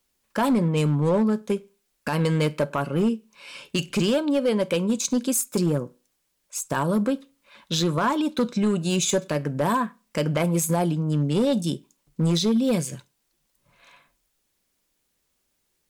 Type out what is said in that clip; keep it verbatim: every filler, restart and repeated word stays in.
каменные молоты, каменные топоры и кремниевые наконечники стрел. Стало быть, живали тут люди еще тогда, когда не знали ни меди, ни железа.